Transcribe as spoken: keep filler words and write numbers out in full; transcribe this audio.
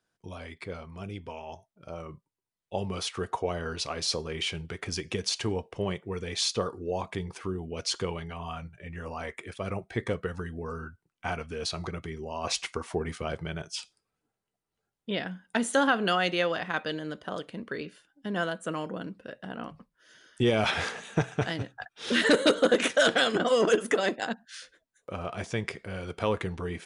like uh, Moneyball uh, almost requires isolation, because it gets to a point where they start walking through what's going on. And you're like, if I don't pick up every word out of this, I'm going to be lost for forty-five minutes. Yeah. I still have no idea what happened in the Pelican Brief. I know that's an old one, but I don't. Yeah. I, like, I don't know what's going on. Uh, I think uh, the Pelican Brief